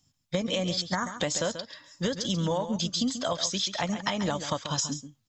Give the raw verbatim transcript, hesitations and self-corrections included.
Wenn er nicht nachbessert, wird ihm morgen die Dienstaufsicht einen Einlauf verpassen.